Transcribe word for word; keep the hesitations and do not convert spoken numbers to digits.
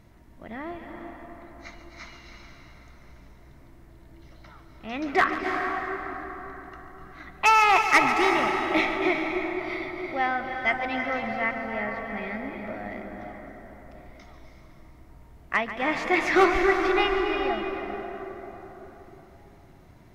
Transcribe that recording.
Would I? And duck! Eh! I did it! Well, that didn't go exactly as planned, but I guess that's all for today's video.